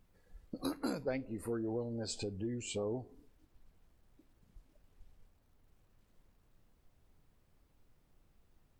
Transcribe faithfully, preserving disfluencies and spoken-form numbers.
Thank you for your willingness to do so.